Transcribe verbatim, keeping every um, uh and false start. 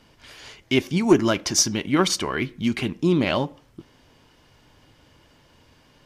If you would like to submit your story, you can email